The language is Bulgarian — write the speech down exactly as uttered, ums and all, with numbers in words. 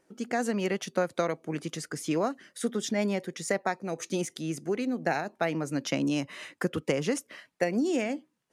Ти каза, Мире, че той е втора политическа сила, с уточнението, че все пак на общински избори, но да, това има значение като тежест. Та ние